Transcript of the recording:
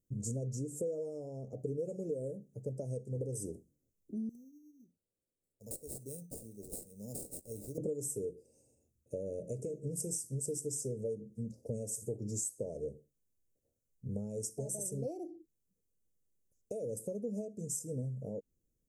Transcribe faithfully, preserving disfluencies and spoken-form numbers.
Dinadi foi a, a primeira mulher a cantar rap no Brasil. Hum. É uma coisa bem incrível, assim, nossa, eu juro pra você. É, é que não sei, não sei se você vai, conhece um pouco de história, mas pensa assim... brasileira? É, a história do rap em si, né?